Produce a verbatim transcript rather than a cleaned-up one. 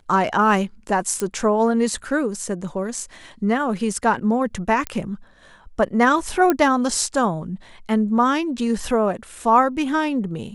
"Aye, aye, that's the Troll and his crew," said the Horse. "Now he's got more to back him. But now throw down the stone, and mind you throw it far behind me."